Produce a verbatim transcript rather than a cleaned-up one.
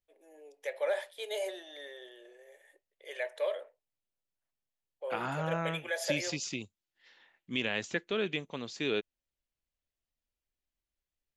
Mm, ¿Te acuerdas quién es el, el actor? ¿O en qué otra Ah, película ha sí, sí, salido? sí. Mira, este actor es bien conocido.